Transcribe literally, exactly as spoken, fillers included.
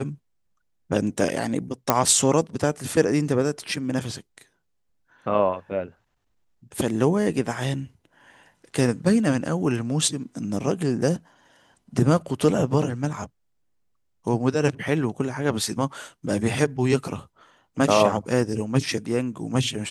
فانت يعني بالتعثرات بتاعت الفرقة دي انت بدأت تشم نفسك. اه فعلا. فاللي هو يا جدعان، كانت باينة من اول الموسم ان الراجل ده دماغه طلع بره الملعب. هو مدرب حلو وكل حاجة، بس دماغه بقى بيحب ويكره. مشي اه عبد القادر ومشي ديانج ومشي